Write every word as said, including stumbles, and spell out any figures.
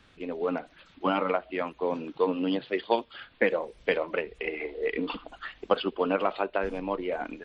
tiene buena buena relación con, con Núñez Feijóo, pero, pero hombre, eh, por suponer la falta de memoria de